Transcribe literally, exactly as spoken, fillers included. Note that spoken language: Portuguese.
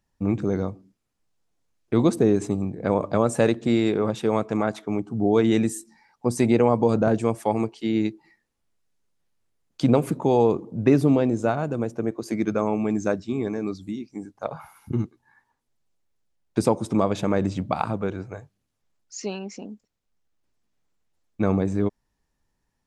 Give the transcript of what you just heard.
Muito legal. Eu gostei, assim, é uma é uma série que eu achei uma temática muito boa e eles conseguiram abordar de uma forma que, que não ficou desumanizada, mas também conseguiram dar uma humanizadinha, né, nos Vikings e tal. O pessoal costumava chamar eles de bárbaros, né? Sim, sim. Não, mas eu